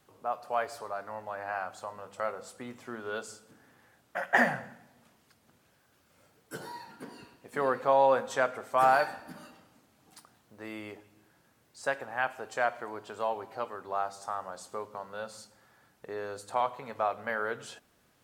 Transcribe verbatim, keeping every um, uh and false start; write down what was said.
about twice what I normally have, so I'm going to try to speed through this. If you'll recall in chapter five, the second half of the chapter, which is all we covered last time I spoke on this, is talking about marriage.